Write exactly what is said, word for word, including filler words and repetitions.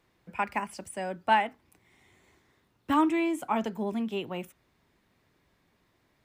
podcast episode, but boundaries are the golden gateway.